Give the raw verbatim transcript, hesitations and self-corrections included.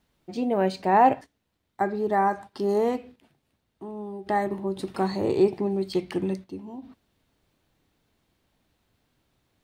जी नमस्कार। अभी रात के टाइम हो चुका है, एक मिनट में चेक कर लेती हूँ।